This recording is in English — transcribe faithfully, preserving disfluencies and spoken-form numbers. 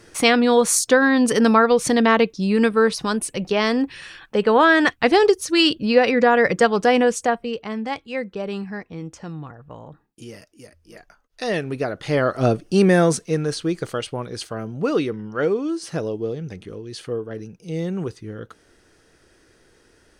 Samuel Stearns in the Marvel Cinematic Universe once again. They go on, I found it sweet. You got your daughter a Devil Dino stuffy and that you're getting her into Marvel. Yeah, yeah, yeah. And we got a pair of emails in this week. The first one is from William Rose. Hello, William. Thank you always for writing in with your